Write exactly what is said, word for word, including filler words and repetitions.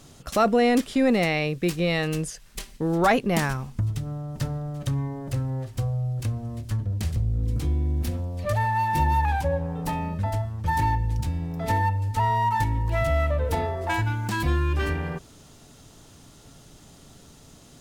Clubland Q and A begins right now.